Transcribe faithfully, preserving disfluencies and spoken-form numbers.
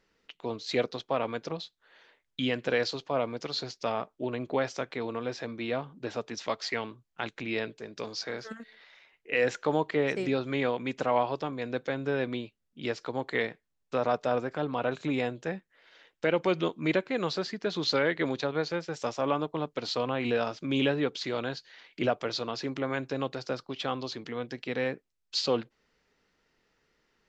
con ciertos parámetros y entre esos parámetros está una encuesta que uno les envía de satisfacción al cliente. Entonces, Ujú. es como que, Sí, Dios mío, mi trabajo también depende de mí y es como que tratar de calmar al cliente. Pero pues no- mira que no sé si te sucede que muchas veces estás hablando con la persona y le das miles de opciones y la persona simplemente no te está escuchando, simplemente quiere soltar